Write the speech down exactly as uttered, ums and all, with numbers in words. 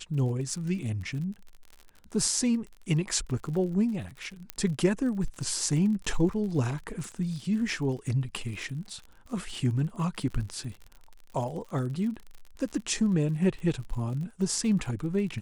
noise of the engine, the same inexplicable wing action, together with the same total lack of the usual indications of human occupancy, all argued that the two men had hit upon the same type of agent.